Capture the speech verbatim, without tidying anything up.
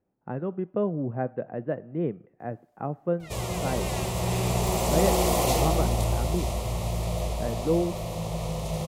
I know people who have the exact name as Alphonse Syed, Syed Mohamed Amin, and Low